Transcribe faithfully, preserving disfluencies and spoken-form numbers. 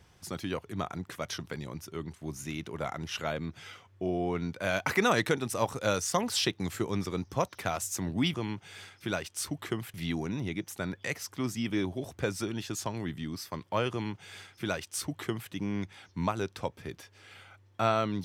uns natürlich auch immer anquatschen, wenn ihr uns irgendwo seht oder anschreiben. Und, äh, ach genau, ihr könnt uns auch äh, Songs schicken für unseren Podcast zum Review, vielleicht Zukunft viewen. Hier gibt es dann exklusive, hochpersönliche Song-Reviews von eurem vielleicht zukünftigen Malle-Top-Hit. Ähm,